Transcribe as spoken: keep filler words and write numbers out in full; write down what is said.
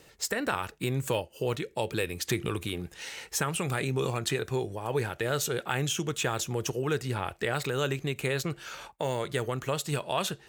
standard inden for hurtig opladningsteknologien. Samsung har en måde at håndtere det på. Huawei har deres egen supercharge, Motorola de har deres lader liggende i kassen, og ja, OnePlus de har også